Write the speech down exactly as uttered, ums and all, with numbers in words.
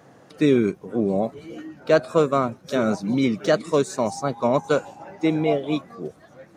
T E Rouen, quatre-vingt-quinze mille quatre cent cinquante Téméricourt